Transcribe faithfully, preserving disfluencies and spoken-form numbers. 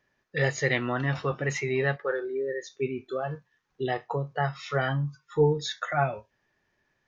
La ceremonia fue presidida por el líder espiritual Lakota Frank Fools Crow.